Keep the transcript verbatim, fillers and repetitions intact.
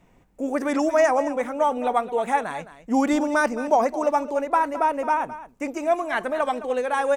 กูก็จะไปรู้ไหมว่ามึงไปข้างนอกมึงระวังตัวแค่ไหนอยู่ดีมึงมาถึงมึงบอกให้กูระวังตัวในบ้านในบ้านในบ้านจริงๆแล้วมึงอาจจะไม่ระวังตัวเลยก็ได้เว้ย